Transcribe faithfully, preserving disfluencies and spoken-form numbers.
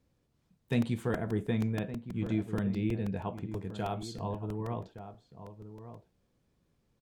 Thank you for everything that you, you do for Indeed and to help people get jobs all over the world.